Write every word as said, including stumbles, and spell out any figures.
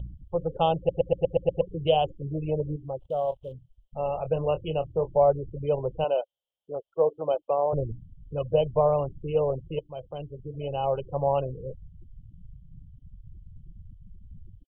put the content to guests and do the interviews myself. And uh, I've been lucky enough so far just to be able to kind of, you know, scroll through my phone and, you know, beg, borrow, and steal and see if my friends will give me an hour to come on and